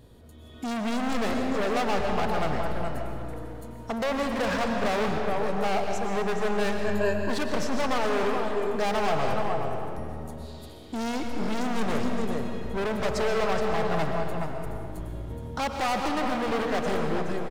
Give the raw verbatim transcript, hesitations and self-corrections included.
ഈ വീഞ്ഞിനെ വെള്ളമാക്കി മാറ്റണമേ. Anthony Graham brown എന്ന സംഗീതത്തിന്റെ കുറച്ച് പ്രസിദ്ധമായ ഒരു ഗാനമാണ്. ഈ വീഞ്ഞിനെ വെറും പച്ചവെള്ളമാക്കി മാറ്റണം. ആ പാട്ടിന് പിന്നിലൊരു കഥയുണ്ട്.